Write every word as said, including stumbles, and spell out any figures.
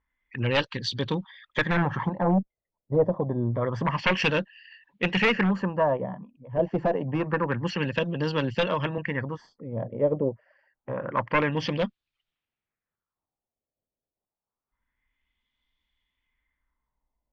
ان الريال كسبته، شايف انهم مرشحين قوي هي تاخد الدوري، بس ما حصلش ده. انت شايف الموسم ده يعني هل في فرق كبير بينه وبين الموسم اللي فات بالنسبه للفرقه، وهل ممكن ياخدوا يعني ياخدوا آه، الابطال الموسم ده؟